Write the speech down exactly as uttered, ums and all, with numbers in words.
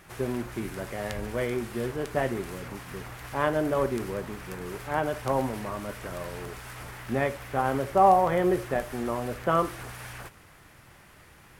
ซึ่งผิดละกันไว้เยอะจะได้ดีกว่าที่อันนั้นโน้ดีกว่าที่อันนั้นโทรมามามาโซ่ Next time I saw him, he's sitting on a stump.